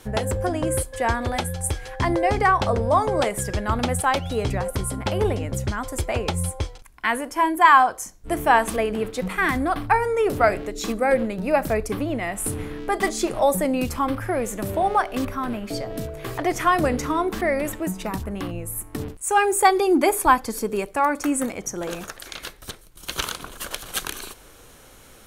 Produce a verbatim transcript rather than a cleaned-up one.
police, journalists, and no doubt a long list of anonymous I P addresses and aliens from outer space. As it turns out, the First Lady of Japan not only wrote that she rode in a U F O to Venus, but that she also knew Tom Cruise in a former incarnation, at a time when Tom Cruise was Japanese. So I'm sending this letter to the authorities in Italy.